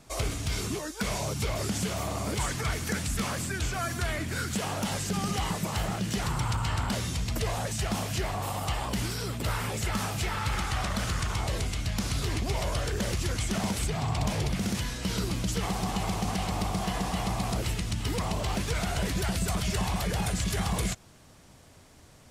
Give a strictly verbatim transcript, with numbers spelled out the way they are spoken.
I make the choices I made, so let's all over again. Please don't go, please don't go. Worry yourself so tight. All I need is a good excuse.